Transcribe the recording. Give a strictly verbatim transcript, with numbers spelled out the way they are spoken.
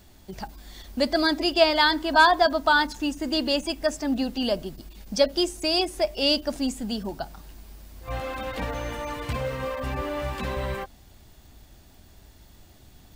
था। वित्त मंत्री के ऐलान के बाद अब पांच फीसदी बेसिक कस्टम ड्यूटी लगेगी, जबकि सेस एक फीसदी होगा।